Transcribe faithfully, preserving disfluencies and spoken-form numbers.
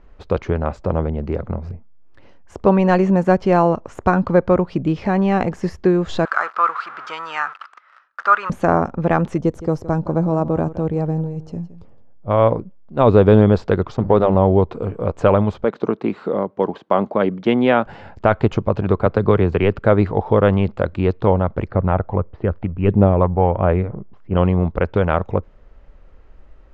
stačuje na stanovenie diagnózy. Spomínali sme zatiaľ spánkové poruchy dýchania, existujú však aj poruchy bdenia, ktorým sa v rámci detského spánkového laboratória venujete. A naozaj venujeme sa, tak ako som povedal na úvod, celému spektru tých poruch spánku aj bdenia. Také, čo patrí do kategórie zriedkavých ochorení, tak je to napríklad narkolepsia typ jeden, alebo aj synonymum preto je narkolepsia